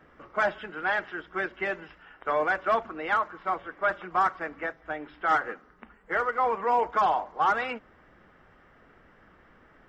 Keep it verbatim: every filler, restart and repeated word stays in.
Questions and answers, quiz kids. So let's open the Alka-Seltzer question box and get things started. Here we go with roll call. Lonnie?